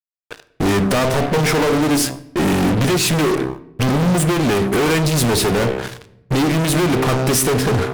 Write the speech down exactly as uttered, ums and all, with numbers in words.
E, dağıtmamış olabiliriz. E, bir de şimdi durumumuz belli. Öğrenciyiz mesela. Mailimiz belli. Patatesten